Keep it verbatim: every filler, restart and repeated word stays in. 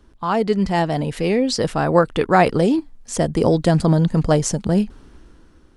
"I didn't have any fears if I worked it rightly," said the old gentleman complacently.